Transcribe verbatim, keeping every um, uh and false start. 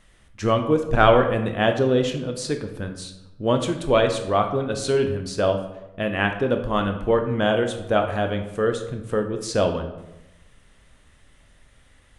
Drunk with power and the adulation of sycophants, once or twice Rockland asserted himself and acted upon important matters without having first conferred with Selwyn.